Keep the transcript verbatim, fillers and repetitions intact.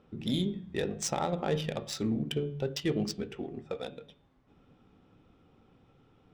Wie werden zahlreiche absolute Datierungsmethoden verwendet.